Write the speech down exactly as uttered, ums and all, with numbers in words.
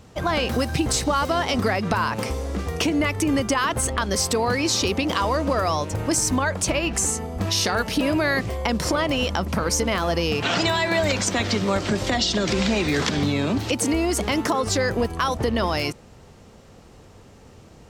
Late with Pete Schwaba and Greg Bach. Connecting the dots on the stories shaping our world with smart takes, sharp humor, and plenty of personality. You know, I really expected more professional behavior from you. It's news and culture without the noise.